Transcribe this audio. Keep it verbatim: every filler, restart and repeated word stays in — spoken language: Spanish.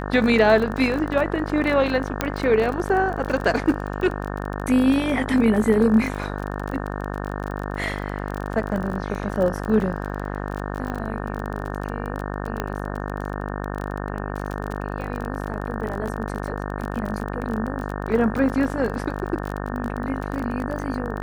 yo miraba los videos y yo, ay, tan chévere, bailan súper chévere, vamos a, a tratar. Sí, también hacía lo mismo. Sacando nuestro pasado oscuro. Ay, es que cuando no estábamos así, era muy chistoso. Y a mí me gustaba pues ver a las muchachas, porque eran súper lindas. Eran preciosas. Re lindas, y yo,